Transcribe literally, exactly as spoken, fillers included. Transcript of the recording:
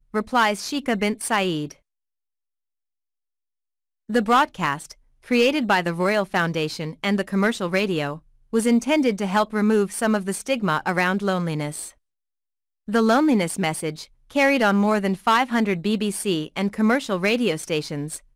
replies Sheikha bint Saeed. The broadcast, created by the Royal Foundation and the commercial radio, was intended to help remove some of the stigma around loneliness. The loneliness message, carried on more than five hundred B B C and commercial radio stations,